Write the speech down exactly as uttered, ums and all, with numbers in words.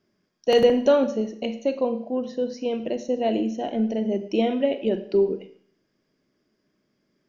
Desde entonces, este concurso siempre se realiza entre septiembre y octubre.